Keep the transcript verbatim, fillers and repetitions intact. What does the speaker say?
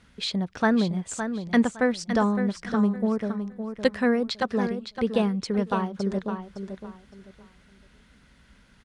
of cleanliness, and the first dawn of coming order, the courage of Letty began to revive a little.